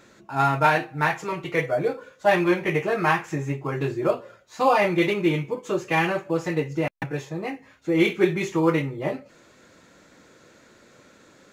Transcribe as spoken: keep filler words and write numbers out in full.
uh, maximum ticket value. So I am going to declare max is equal to zero. So I am getting the input. So scanf percent H D ampersand n. So eight will be stored in n.